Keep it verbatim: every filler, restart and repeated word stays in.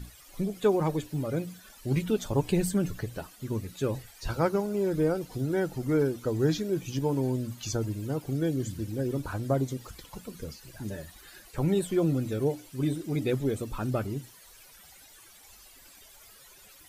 궁극적으로 하고 싶은 말은 우리도 저렇게 했으면 좋겠다 이거겠죠. 자가격리에 대한 국내 국외 그러니까 외신을 뒤집어 놓은 기사들이나 국내 뉴스들이나 이런 반발이 좀 컸던 때였습니다. 네, 격리 수용 문제로 우리 우리 내부에서 반발이